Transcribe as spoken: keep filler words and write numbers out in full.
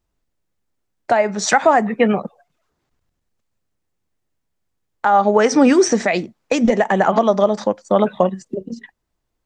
طيب اشرحه هديك النقطة. اه هو اسمه يوسف عيد. ايه ده؟ لا لا، غلط غلط خالص، غلط خالص، مفيش.